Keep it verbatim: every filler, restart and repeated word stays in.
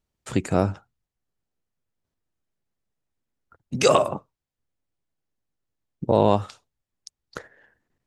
Afrika. Ja. Boah.